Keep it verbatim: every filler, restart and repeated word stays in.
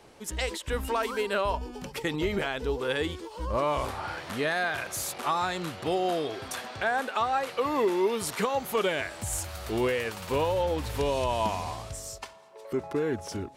It's extra flaming hot. Can you handle the heat? Oh, yes, I'm bald. And I ooze confidence with Bald Force. The bed's